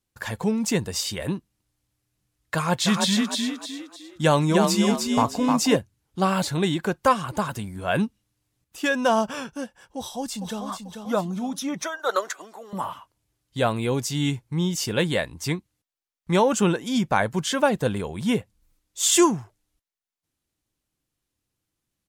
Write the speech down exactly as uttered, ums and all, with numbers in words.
开弓箭的弦，嘎吱吱吱，养牛机把弓箭拉成了一个大大的圆。天哪，我好紧张啊！养牛机真的能成功吗？养牛机眯起了眼睛，瞄准了一百步之外的柳叶，咻！